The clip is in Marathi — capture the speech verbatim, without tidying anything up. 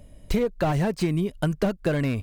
ठे काह्याचेनि अंतःकरणे।